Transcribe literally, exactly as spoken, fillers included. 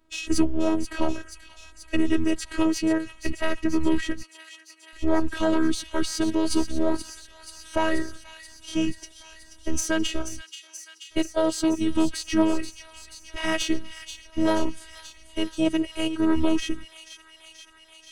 is a warm color, and it emits cozy and active emotion. Warm colors are symbols of warmth, fire, heat, and sunshine. It also evokes joy, passion, love, and even anger emotion.